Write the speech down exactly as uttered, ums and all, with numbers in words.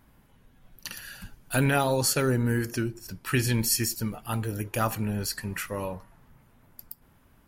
Anel also removed the, the prison system under the governor's control.